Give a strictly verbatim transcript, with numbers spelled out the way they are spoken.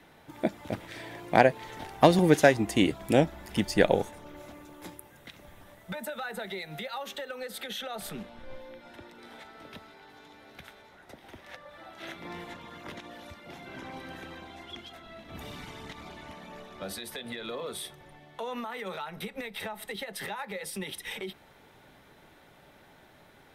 Warte. Ausrufezeichen T, ne? Gibt's hier auch. Bitte weitergehen. Die Ausstellung ist geschlossen. Was ist denn hier los? Oh, Majoran, gib mir Kraft. Ich ertrage es nicht. Ich...